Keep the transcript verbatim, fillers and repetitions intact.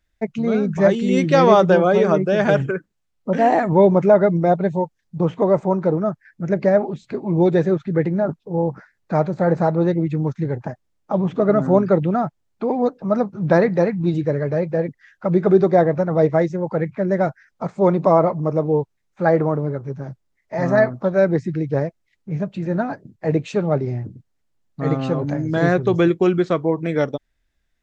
Exactly मैं भाई ये एग्जैक्टली, क्या मेरे भी बात है दोस्त भाई, भाई वही हद है करते हैं। यार। पता है वो, मतलब अगर मैं अपने फो, दोस्त को अगर फोन करूँ ना, मतलब क्या है उसके, वो जैसे उसकी बैटिंग ना वो सात और साढ़े सात बजे के बीच में मोस्टली करता है। अब उसको अगर मैं फोन हम्म। कर दूं ना, तो वो मतलब डायरेक्ट डायरेक्ट बिजी करेगा, डायरेक्ट डायरेक्ट। कभी कभी तो क्या करता है ना, वाईफाई से वो कनेक्ट कर लेगा और फोन ही पावर मतलब वो फ्लाइट मोड में कर देता है। ऐसा है, हाँ पता है बेसिकली क्या है, ये सब चीजें ना एडिक्शन वाली हैं। एडिक्शन हाँ, होता है, इसी मैं वजह तो से। बिल्कुल भी सपोर्ट नहीं करता